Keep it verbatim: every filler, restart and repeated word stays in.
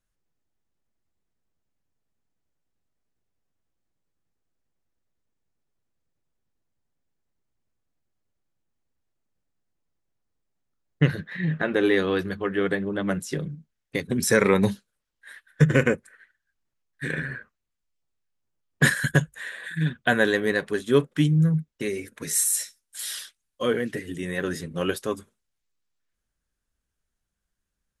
Ándale, o es mejor llorar en una mansión que en un cerro, ¿no? Ándale, mira, pues yo opino que, pues, obviamente el dinero, dicen, no lo es todo.